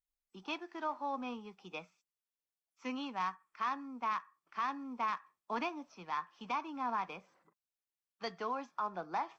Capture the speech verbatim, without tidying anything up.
池袋方面行きです。次は神田、神田。お出口は左側です。The doors on the left